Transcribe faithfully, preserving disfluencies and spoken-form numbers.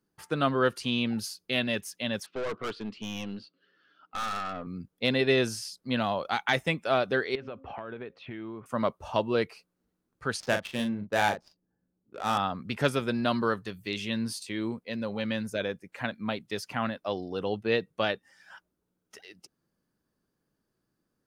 the number of teams in its in its four person teams. Um, and it is, you know, I, I think uh, there is a part of it too from a public perception that um, because of the number of divisions too in the women's, that it kind of might discount it a little bit, but t-